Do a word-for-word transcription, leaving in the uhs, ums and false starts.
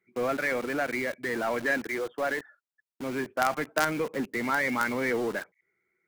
todo alrededor de la, de la olla del río Suárez, nos está afectando el tema de mano de obra.